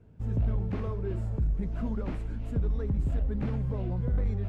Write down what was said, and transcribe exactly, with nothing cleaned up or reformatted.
Just don't blow this. And kudos to the lady sipping Nuvo. I'm faded.